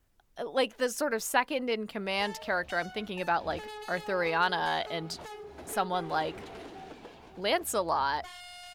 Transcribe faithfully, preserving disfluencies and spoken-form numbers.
like the sort of second in command character, I'm thinking about like Arthuriana and someone like Lancelot,